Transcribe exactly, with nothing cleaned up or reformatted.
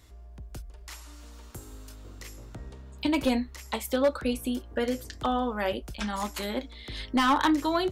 And again, I still look crazy, but it's all right and all good. Now I'm going